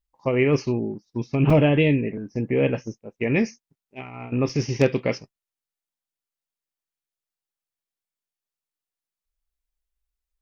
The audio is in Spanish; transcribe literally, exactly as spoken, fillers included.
jodido su, su zona horaria en el sentido de las estaciones. Ah, no sé si sea tu caso.